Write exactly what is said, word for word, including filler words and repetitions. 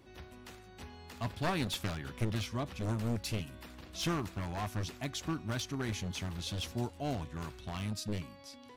Appliance failure can disrupt your routine. ServPro offers expert restoration services for all your appliance needs.